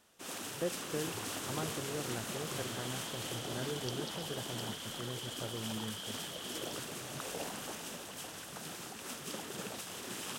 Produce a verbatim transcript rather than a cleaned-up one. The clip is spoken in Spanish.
Bechtel ha mantenido relaciones cercanas con funcionarios de muchas de las administraciones estadounidenses.